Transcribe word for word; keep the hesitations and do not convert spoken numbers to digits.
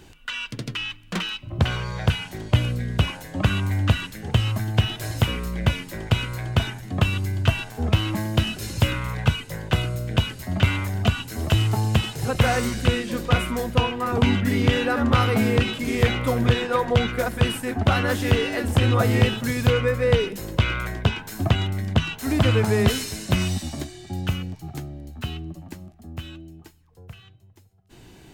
Fatalité, je passe mon temps à oublier la mariée qui est tombée dans mon café, c'est pas nager, elle s'est noyée, plus de bébé, plus de bébé.